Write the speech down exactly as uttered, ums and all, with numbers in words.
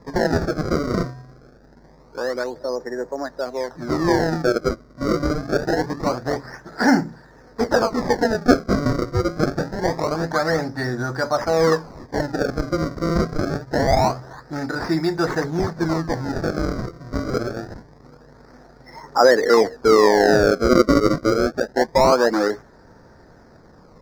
Hola Gustavo, querido, ¿cómo estás vos? Esta noticia tiene económicamente lo que ha pasado entre el recibimiento de seis mil quinientos millones. A ver, este...